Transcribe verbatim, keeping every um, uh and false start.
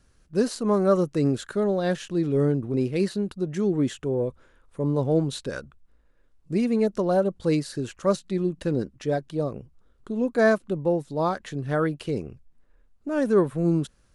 This, among other things, Colonel Ashley learned when he hastened to the jewelry store from the homestead, leaving at the latter place his trusty lieutenant, Jack Young, to look after both Larch and Harry King, neither of whom